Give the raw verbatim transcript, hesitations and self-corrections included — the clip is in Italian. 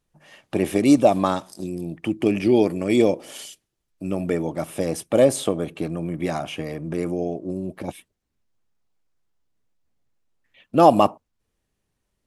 preferita, ma mh, tutto il giorno. Io non bevo caffè espresso perché non mi piace, bevo un caffè. No, ma